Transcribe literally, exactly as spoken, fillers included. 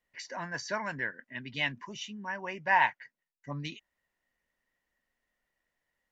on the cylinder and began pushing my way back from the